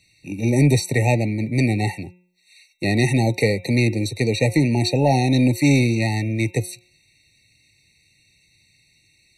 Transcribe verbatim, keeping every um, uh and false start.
الاندستري هذا من مننا احنا، يعني احنا اوكي كوميديانز وكذا وشايفين ما شاء الله يعني انه في يعني تف